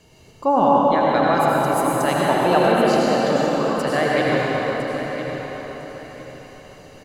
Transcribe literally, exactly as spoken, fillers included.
ก็ยังแบบว่าสนใจสนใจก็บอกว่าอย่าไม่ไปเชื่อจะได้ไปดู